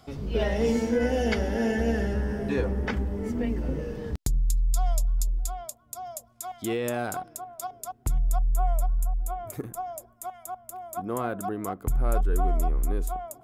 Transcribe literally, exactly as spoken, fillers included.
Yeah. Sprinkle. Yeah. You know I had to bring my compadre with me on this one.